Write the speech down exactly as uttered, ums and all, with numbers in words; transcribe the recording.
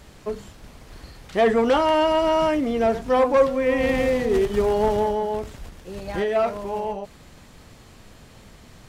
Ejunai minas proborguillos, e a